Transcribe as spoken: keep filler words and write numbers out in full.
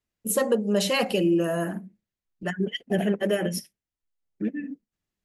تسبب مشاكل لأولادنا في المدارس.